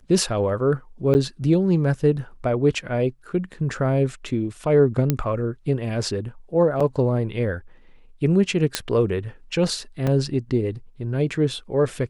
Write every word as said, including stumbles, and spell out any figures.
This, however, was the only method by which I could contrive to fire gunpowder in acid or alkaline air, in which it exploded just as it did in nitrous or fixed